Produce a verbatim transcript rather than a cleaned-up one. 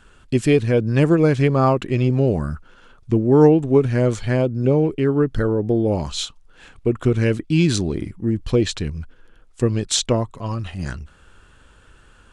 If it had never let him out any more, the world would have had no irreparable loss, but could have easily replaced him from its stock on hand.